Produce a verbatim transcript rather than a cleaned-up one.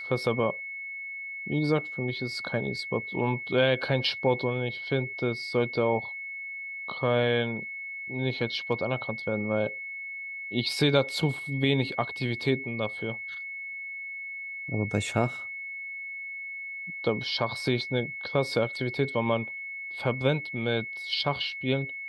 Krass, aber wie gesagt, für mich ist es kein E-Sport und äh, kein Sport und ich finde, es sollte auch kein, nicht als Sport anerkannt werden, weil ich sehe da zu wenig Aktivitäten dafür. Aber bei Schach, Da Schach sehe ich eine krasse Aktivität, weil man verbrennt mit Schachspielen